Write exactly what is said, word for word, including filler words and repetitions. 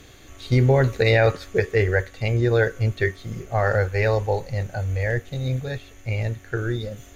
Keyboard layouts with a rectangular enter key are available in American English and Korean.